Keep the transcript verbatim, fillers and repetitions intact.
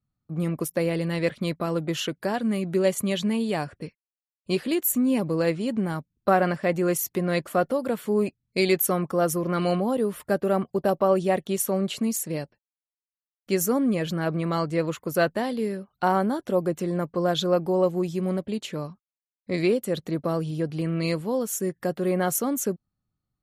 Днемку стояли на верхней палубе шикарные белоснежные яхты. Их лиц не было видно, пара находилась спиной к фотографу и лицом к лазурному морю, в котором утопал яркий солнечный свет. Кизон нежно обнимал девушку за талию, а она трогательно положила голову ему на плечо. Ветер трепал ее длинные волосы, которые на солнце